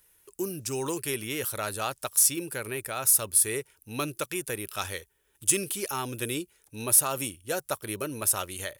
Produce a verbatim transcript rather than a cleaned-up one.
ان جوڑوں کے لیے اخراجات تقسیم کرنے کا سب سے منطقی طریقہ ہے جن کی آمدنی مساوی یا تقریباً مساوی ہے۔